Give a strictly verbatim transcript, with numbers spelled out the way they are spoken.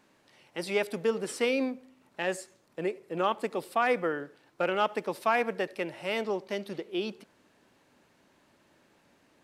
And so you have to build the same as an, an optical fiber, but an optical fiber that can handle ten to the eighteen